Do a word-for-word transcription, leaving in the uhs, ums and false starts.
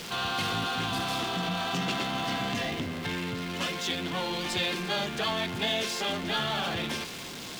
Punching holes in the darkness of night.